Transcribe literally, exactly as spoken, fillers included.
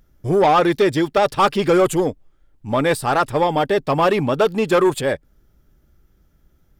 હું આ રીતે જીવતા થાકી ગયો છું! મને સારા થવા માટે તમારી મદદની જરૂર છે!